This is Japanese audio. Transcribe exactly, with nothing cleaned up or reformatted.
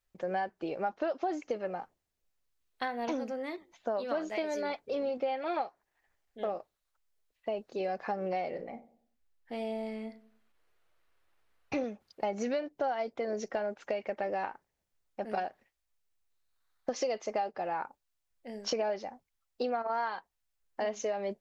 だなっていう、まあ、ポ, ポジティブなあ、なるほどね。そうポジティブな意味での、うん、そう最近は考えるね。へえ自分と相手の時間の使い方がやっぱ、うん、年が違うから違うじゃん、うん、今は私はめっ